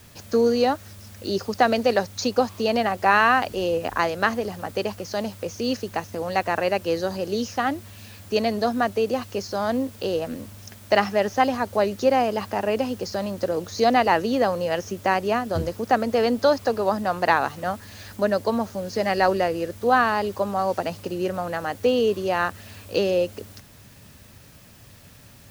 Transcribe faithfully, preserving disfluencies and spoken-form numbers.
estudio. Y justamente los chicos tienen acá, eh, además de las materias que son específicas según la carrera que ellos elijan, tienen dos materias que son eh, transversales a cualquiera de las carreras y que son introducción a la vida universitaria, donde justamente ven todo esto que vos nombrabas, ¿no? Bueno, cómo funciona el aula virtual, cómo hago para inscribirme a una materia, eh,